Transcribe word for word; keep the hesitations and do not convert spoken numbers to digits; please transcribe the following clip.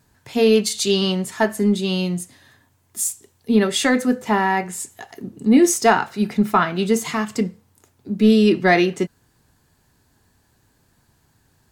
Paige jeans, Hudson jeans, you know, shirts with tags, new stuff you can find. You just have to be ready to